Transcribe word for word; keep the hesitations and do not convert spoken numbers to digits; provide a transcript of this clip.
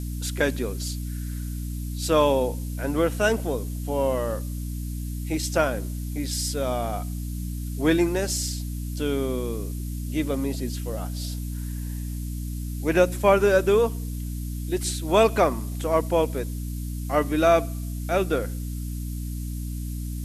schedules. So, and we're thankful for his time, his uh, willingness to give a message for us. Without further ado, let's welcome to our pulpit our beloved elder,